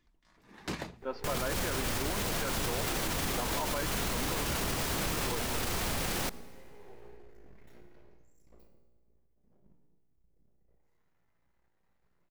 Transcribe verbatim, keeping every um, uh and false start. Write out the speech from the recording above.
Das verleiht der Region und der dortigen Zusammenarbeit besondere Bedeutung.